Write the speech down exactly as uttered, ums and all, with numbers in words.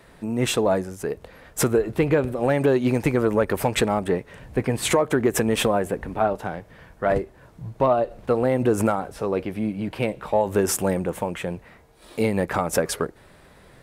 initializes it. So the, think of the Lambda, you can think of it like a function object. The constructor gets initialized at compile time, right? But the Lambda is not. So like if you, you can't call this Lambda function in a context